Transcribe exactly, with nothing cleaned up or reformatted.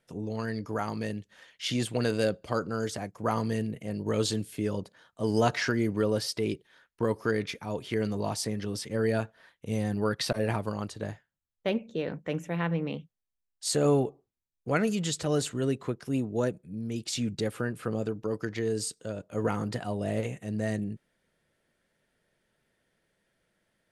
Lauren Grauman. She's one of the partners at Grauman and Rosenfield, a luxury real estate brokerage out here in the Los Angeles area. And we're excited to have her on today. Thank you. Thanks for having me. So why don't you just tell us really quickly what makes you different from other brokerages uh, around L A, and then